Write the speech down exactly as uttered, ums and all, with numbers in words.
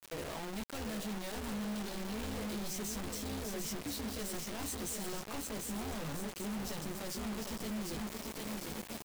en école d'ingénieur, à un moment donné, il s'est senti, il s'est plus senti à sa place, et ça l'a complètement, d'une certaine façon, britannisé.